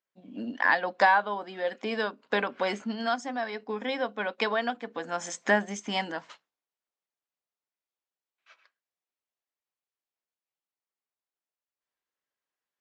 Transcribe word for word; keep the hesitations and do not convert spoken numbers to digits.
mm, alocado o divertido, pero pues no se me había ocurrido, pero qué bueno que pues nos estás diciendo.